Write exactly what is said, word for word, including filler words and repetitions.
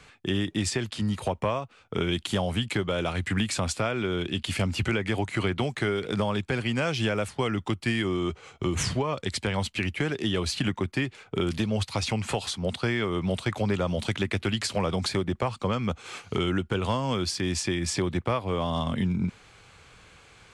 et, et celle qui n'y croit pas, euh, et qui a envie que bah, la République s'installe euh, et qui fait un petit peu la guerre aux curés. Donc euh, dans les pèlerinages, il y a à la fois le côté euh, euh, foi, expérience spirituelle, et il y a aussi le côté euh, démonstration de force, montrer, euh, montrer qu'on est là, montrer que les catholiques sont là. Donc c'est au départ quand même, euh, le pèlerin, c'est, c'est, c'est au départ un, une...